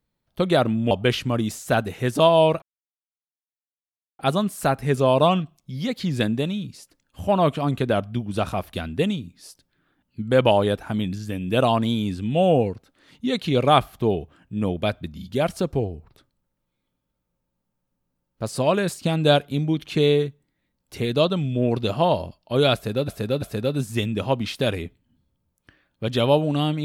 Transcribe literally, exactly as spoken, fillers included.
تو گر ما بشماری صد هزار، از آن صد هزاران یکی زنده نیست، خنک آن که در دوزخ افکنده نیست. بباید همین زنده را نیز مرد، یکی رفت و نوبت به دیگر سپرد. پس سوال اسکندر این بود که تعداد مرده ها آیا از تعداد تعداد تعداد زنده ها بیشتره؟ و جواب اونا هم